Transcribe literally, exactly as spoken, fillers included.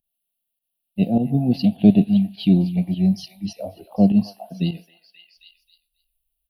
The album was included in Q magazine's list of recordings of the year.